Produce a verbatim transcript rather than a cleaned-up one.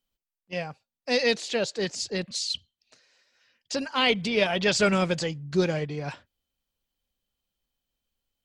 Yeah. It's just, it's, it's, it's an idea. I just don't know if it's a good idea.